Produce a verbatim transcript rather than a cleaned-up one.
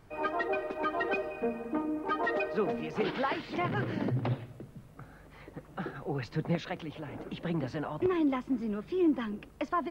So, wir sind gleich, Terra. Oh, es tut mir schrecklich leid. Ich bringe das in Ordnung. Nein, lassen Sie nur. Vielen Dank. Es war